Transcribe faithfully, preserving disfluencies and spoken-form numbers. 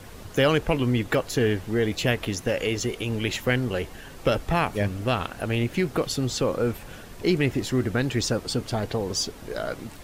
The only problem you've got to really check is that is it English friendly. But apart yeah. from that, I mean, if you've got some sort of, even if it's rudimentary sub subtitles, uh,